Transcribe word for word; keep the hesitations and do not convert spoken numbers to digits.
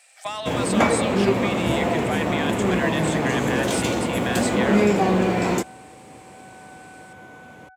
Follow us on social media. You can find me on Twitter and Instagram at C T Mascaro.